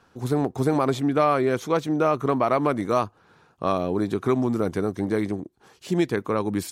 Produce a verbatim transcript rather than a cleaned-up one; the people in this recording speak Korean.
고생 고생 많으십니다. 예, 수고하십니다. 그런 말 한마디가 아, 우리 이제 그런 분들한테는 굉장히 좀 힘이 될 거라고 믿,